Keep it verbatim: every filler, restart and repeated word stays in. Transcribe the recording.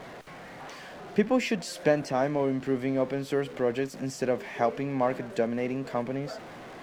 People should spend time on improving open source projects instead of helping market-dominating companies.